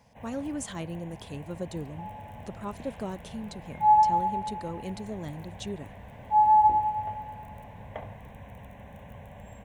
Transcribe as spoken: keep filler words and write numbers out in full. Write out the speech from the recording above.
While he was hiding in the cave of Adullam, the prophet of God came to him, telling him to go into the land of Judah.